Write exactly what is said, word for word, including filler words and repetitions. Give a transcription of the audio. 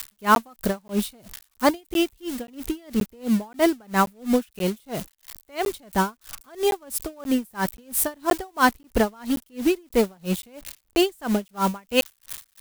ત્યાં વક્ર હોય છે અને તેથી ગણિતીય રીતે મોડેલ બનાવવું મુશ્કેલ છે. તેમ છતાં અન્ય વસ્તુઓની સાથે સરહદોમાંથી પ્રવાહી કેવી રીતે વહે છે તે સમજવા માટે